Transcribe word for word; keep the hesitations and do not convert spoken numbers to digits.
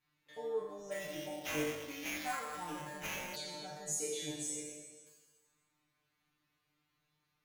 Horrible lady Monkey, clarifying the constituency.